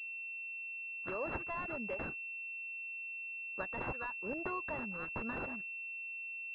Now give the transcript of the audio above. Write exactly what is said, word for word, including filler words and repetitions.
用事があるんです。私は運動会に行きません。